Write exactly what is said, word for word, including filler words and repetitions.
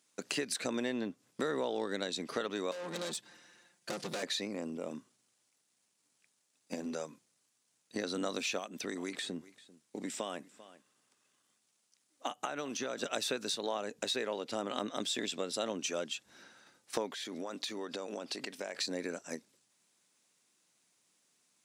The kids coming in and very well organized, incredibly well organized, got the vaccine, and um, and um, he has another shot in three weeks, and we'll be fine. I, I don't judge. I say this a lot. I, I say it all the time, and I'm, I'm serious about this. I don't judge folks who want to or don't want to get vaccinated. I